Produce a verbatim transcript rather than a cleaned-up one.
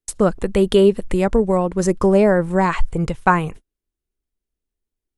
look that they gave at the upper world was a glare of wrath and defiance.